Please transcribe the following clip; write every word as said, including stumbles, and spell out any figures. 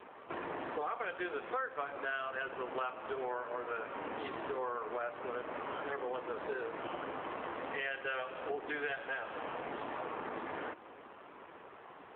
So I'm going to do the third button down as the left door or the east door or west, whatever one this is. And uh, we'll do that now.